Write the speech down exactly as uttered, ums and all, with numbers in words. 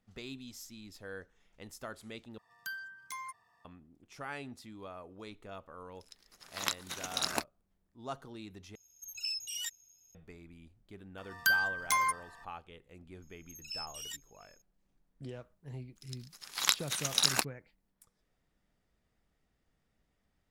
Baby sees her and starts making a um, trying to uh, wake up Earl, and uh, luckily the J Baby get another dollar out of Earl's pocket and give Baby the dollar to be quiet. Yep, and he, he shuts up pretty quick.